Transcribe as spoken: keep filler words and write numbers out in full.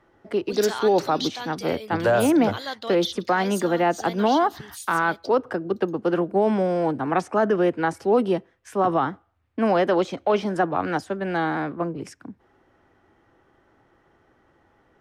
игры слов обычно в этом да. меме. То есть, типа, они говорят одно, а кот как будто бы по-другому там раскладывает на слоги слова. Ну, это очень, очень забавно, особенно в английском.